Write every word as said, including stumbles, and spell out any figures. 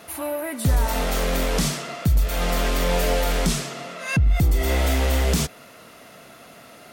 For a drive.